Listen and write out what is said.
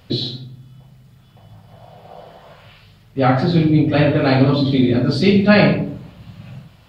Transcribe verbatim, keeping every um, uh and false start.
The axis will be inclined at an angle of sixty degrees. At the same time,